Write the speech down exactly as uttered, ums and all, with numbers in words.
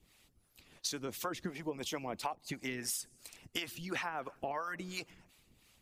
So the first group of people in this room I want to talk to is if you have already